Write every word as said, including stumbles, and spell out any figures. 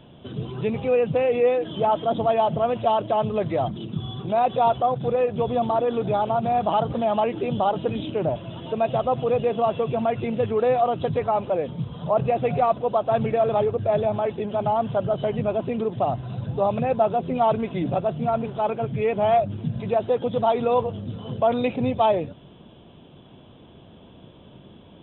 जिनकी वजह से ये यात्रा शोभा यात्रा में चार चांद लग गया। मैं चाहता हूँ पूरे जो भी हमारे लुधियाना में, भारत में, हमारी टीम भारत से रजिस्टर्ड है, तो मैं चाहता हूँ पूरे देशवासियों की हमारी टीम से जुड़े और अच्छे अच्छे काम करें। और जैसे कि आपको पता है मीडिया वाले भाइयों को, पहले हमारी टीम का नाम सरदार सर जी भगत सिंह ग्रुप था, तो हमने भगत सिंह आर्मी की। भगत सिंह आर्मी का कार्यक्रम ये है कि जैसे कुछ भाई लोग पढ़ लिख नहीं पाए,